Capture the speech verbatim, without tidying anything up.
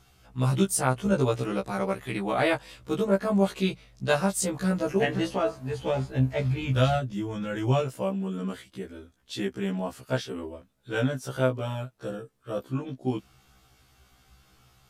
محدود ساعتونه د وتلو لپاره ورکړي وو. آیا په دومره کم وخت کې د حادثې امکان درلود؟ دا د یو نړیوال فارمول له مخې کېدل چې پرې موافقه شوې وه. له نن څخه به تر راتلونکو